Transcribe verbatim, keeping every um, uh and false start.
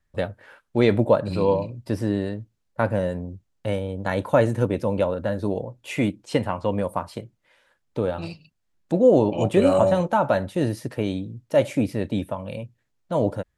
这样我也不管说，嗯就是他可能诶哪一块是特别重要的，但是我去现场的时候没有发现。对啊，嗯，不过我我哦，觉得好对啊，像大阪确实是可以再去一次的地方诶。